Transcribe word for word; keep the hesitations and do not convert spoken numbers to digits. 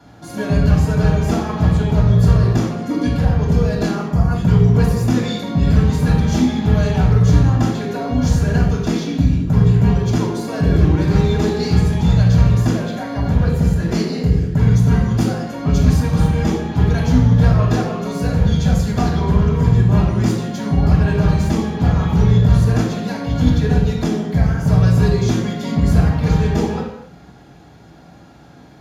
Směrem na severozápad, přepadnu celý. No ty kámo, to je nápad, vůbec nic neví. Nikdo nic netuší, moje nabroušená manžeta už se na to těší. Chodí uličkou, sleduju nevinný lidi, sedí na černých sedačkách a vůbec nic nevědí. Vyrustruj ruce, očky si usměju, pokračuju dál, dál do zemní části vagónu. Vidím hladu jističů, adrenalin stoupá, volíku se radši nějaký dítě na mě kouká. Zaleze, když vidí můj zákeřný pohled.